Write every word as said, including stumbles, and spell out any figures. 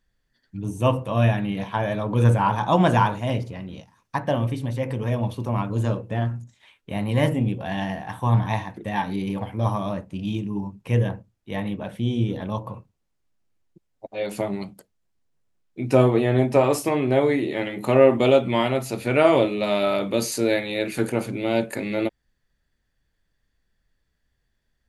بالظبط اه، يعني ح- لو جوزها زعلها او ما زعلهاش يعني، حتى لو مفيش مشاكل وهي مبسوطه مع جوزها وبتاع، يعني لازم يبقى اخوها معاها بتاع، يروح لها تجيله كده، يعني يبقى في علاقه. ايوه فاهمك. انت يعني انت اصلا ناوي يعني مقرر بلد معينة تسافرها، ولا بس يعني الفكرة في دماغك ان انا